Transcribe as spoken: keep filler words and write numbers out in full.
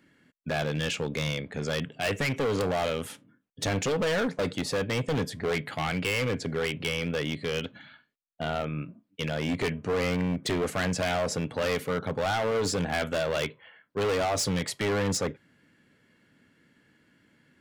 that initial game, because I I think there was a lot of potential there. Like you said, Nathan, it's a great con game. It's a great game that you could, um, you know, you could bring to a friend's house and play for a couple hours and have that like really awesome experience. Like